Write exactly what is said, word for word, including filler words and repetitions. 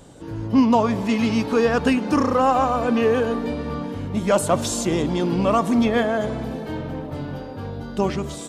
Но в великой этой драме я со всеми наравне тоже встал.